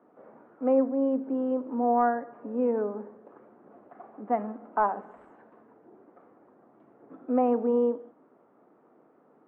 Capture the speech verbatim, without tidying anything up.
May we be more you than us. May we